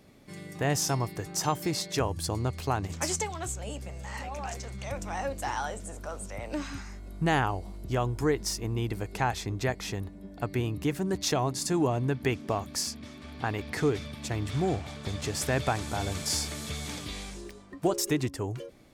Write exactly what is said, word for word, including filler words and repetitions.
They're some of the toughest jobs on the planet. I just don't want to sleep in there. Can I just go to a hotel? It's disgusting. Now, young Brits in need of a cash injection are being given the chance to earn the big bucks. And it could change more than just their bank balance. What's Digital